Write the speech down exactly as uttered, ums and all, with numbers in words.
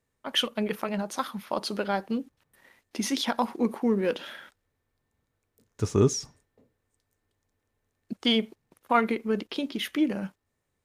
Marc schon angefangen hat, Sachen vorzubereiten, die sicher auch urcool wird. Das ist? Die Folge über die Kinky Spiele.